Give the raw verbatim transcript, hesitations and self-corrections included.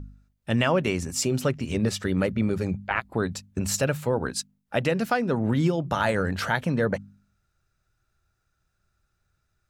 And nowadays, it seems like the industry might be moving backwards instead of forwards, identifying the real buyer and tracking their behavior.